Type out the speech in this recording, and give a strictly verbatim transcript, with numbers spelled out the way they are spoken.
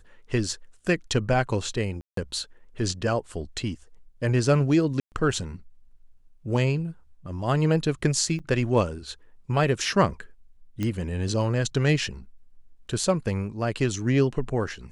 his thick tobacco-stained lips, his doubtful teeth, and his unwieldy person, Wayne, a monument of conceit that he was, might have shrunk, even in his own estimation, to something like his real proportions.